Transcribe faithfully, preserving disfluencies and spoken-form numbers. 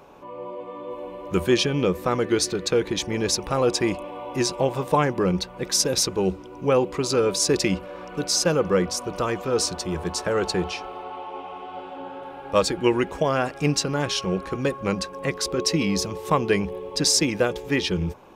The vision of Famagusta Turkish municipality is of a vibrant, accessible, well-preserved city that celebrates the diversity of its heritage. But it will require international commitment, expertise and funding to see that vision